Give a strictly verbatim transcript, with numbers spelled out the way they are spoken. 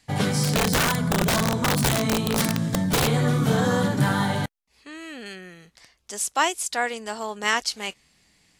Kisses I could almost taste in the night. Hmm. Despite starting the whole matchmaking